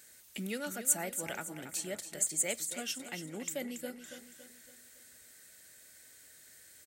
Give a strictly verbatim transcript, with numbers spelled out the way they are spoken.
In jüngerer Zeit wurde argumentiert, dass die Selbsttäuschung eine notwendige